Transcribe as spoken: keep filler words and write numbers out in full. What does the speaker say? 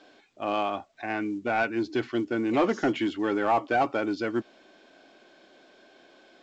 Uh, and that is different than in yes. other countries where they're opt-out. That is every